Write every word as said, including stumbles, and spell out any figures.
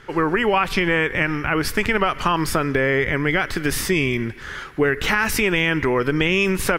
We're rewatching it, and I was thinking about Palm Sunday, and we got to the scene where Cassian Andor, the main subject